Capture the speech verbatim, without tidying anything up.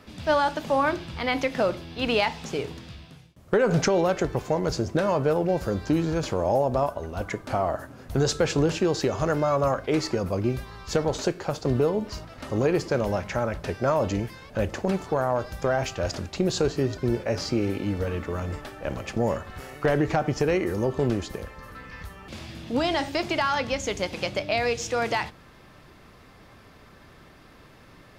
Fill out the form and enter code E D F two. Radio Control Electric Performance is now available for enthusiasts who are all about electric power. In this special issue, you'll see a one hundred mile an hour A-scale buggy, several sick custom builds, the latest in electronic technology, and a twenty-four hour thrash test of Team Associates' new S C A E Ready to Run, and much more. Grab your copy today at your local newsstand. Win a fifty dollar gift certificate to air h store dot com.